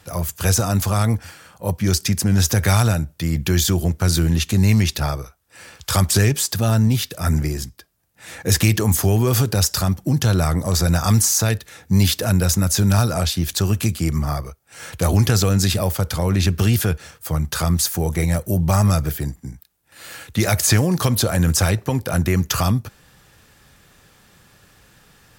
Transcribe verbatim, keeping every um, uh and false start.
auf Presseanfragen, ob Justizminister Garland die Durchsuchung persönlich genehmigt habe. Trump selbst war nicht anwesend. Es geht um Vorwürfe, dass Trump Unterlagen aus seiner Amtszeit nicht an das Nationalarchiv zurückgegeben habe. Darunter sollen sich auch vertrauliche Briefe von Trumps Vorgänger Obama befinden. Die Aktion kommt zu einem Zeitpunkt, an dem Trump